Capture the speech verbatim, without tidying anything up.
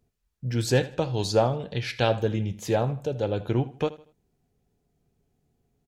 Giuseppa Hosang ei stada l'inizianta dalla gruppa